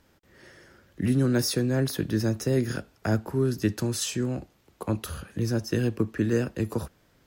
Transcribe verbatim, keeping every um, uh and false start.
L'Union nationale se désintègre à cause des tensions entre les intérêts populaires et corporatistes.